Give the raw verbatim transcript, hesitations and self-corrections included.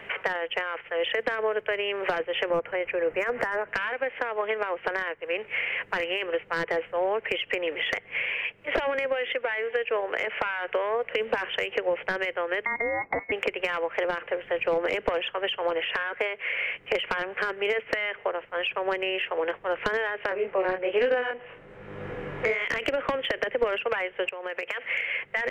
در جای افزایش در مورد داریم. وزش بادهای جنوبی هم در غرب سواحل و استان اردبیل برای امروز بعد از ظهر پیش بینی میشه. این سامانه بارشی برای روز جمعه فردا تو این بخشایی که گفتم ادامه داره. این که دیگه اواخر وقت روز جمعه بارش‌ها به شمال شرق کشورمون هم میرسه. خراسان شمالی، شمال خراسان رضوی بارندگی رو دارن. اگه بخوام شدت بارش رو برای روز جمعه بگم، در